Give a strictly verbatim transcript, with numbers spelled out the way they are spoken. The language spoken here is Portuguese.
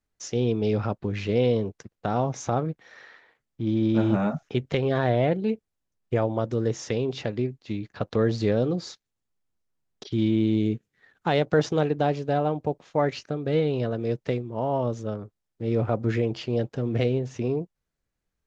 assim, meio rabugento e tal, sabe? E, Aham. e tem a Ellie, que é uma adolescente ali de quatorze anos, que aí a personalidade dela é um pouco forte também, ela é meio teimosa, meio rabugentinha também, assim.